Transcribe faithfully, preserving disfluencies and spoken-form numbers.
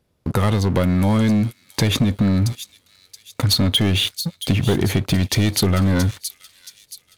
Gerade so bei neuen Techniken kannst du natürlich dich über Effektivität, solange